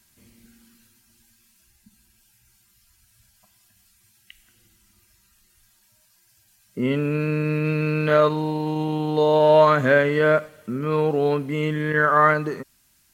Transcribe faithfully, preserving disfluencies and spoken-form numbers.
إن الله يأمر بالعدل